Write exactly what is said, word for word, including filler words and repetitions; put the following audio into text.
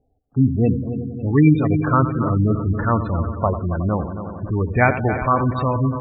These women, Marines are the constant on Mission Countdown to fight the unknown, through adaptable problem solving